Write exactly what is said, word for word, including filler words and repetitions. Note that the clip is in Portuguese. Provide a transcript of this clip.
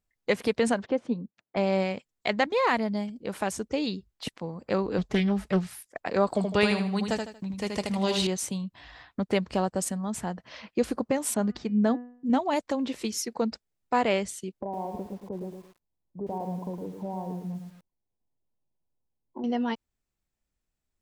Eu fiquei pensando, porque assim, é, é da minha área, né? Eu faço T I. Tipo, eu, eu tenho, eu, eu acompanho muita, muita tecnologia, assim, no tempo que ela está sendo lançada. E eu fico pensando que não, não é tão difícil quanto parece para essas coisas virarem coisas reais, né? Ainda mais